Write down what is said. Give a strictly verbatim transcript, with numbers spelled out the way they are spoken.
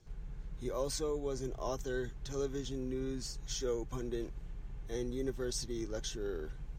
He also was an author, television news show pundit, and university lecturer.